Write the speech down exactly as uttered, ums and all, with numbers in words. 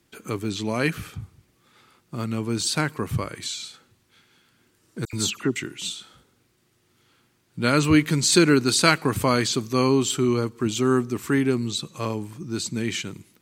of his life and of his sacrifice in the Scriptures. And as we consider the sacrifice of those who have preserved the freedoms of this nation,